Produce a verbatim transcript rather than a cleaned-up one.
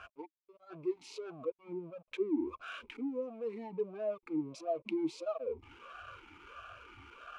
I guess I'm going with two. Two unmade Americans like yourself.